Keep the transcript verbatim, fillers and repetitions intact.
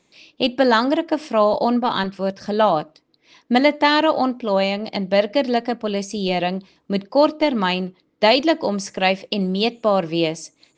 het belangrike vrae onbeantwoord gelaat. Militêre ontplooiing en burgerlike polisieering moet korttermyn duidelik omskryf en meetbaar wees.